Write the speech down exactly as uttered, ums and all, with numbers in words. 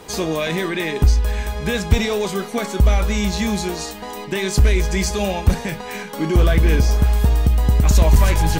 So uh, here it is. This video was requested by these users. David Space, D Storm. We do it like this. I saw fights in Japan.